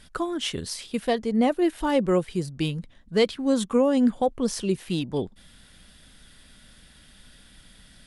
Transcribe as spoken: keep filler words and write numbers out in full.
Conscious, he felt in every fibre of his being that he was growing hopelessly feeble.